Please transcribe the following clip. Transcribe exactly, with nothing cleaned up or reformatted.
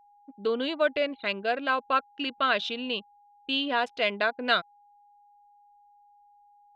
दोनूय वटेन हँगर लावपाक क्लिपां आशिल्लीं, तीं ह्या स्टँडाक ना.